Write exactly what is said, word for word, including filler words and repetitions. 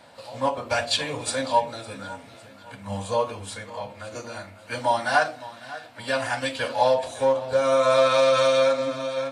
اونا به بچه حسین آب ندادن، به نوزاد حسین آب ندادن. بماند میگن همه که آب خوردن